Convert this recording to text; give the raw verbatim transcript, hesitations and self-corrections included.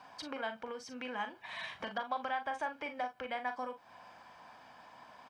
sembilan puluh sembilan tentang pemberantasan tindak pidana korupsi